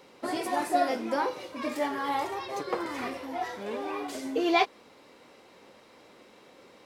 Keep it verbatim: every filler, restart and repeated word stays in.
Sì, sta là-dedans. Tu peux en arrière. Et là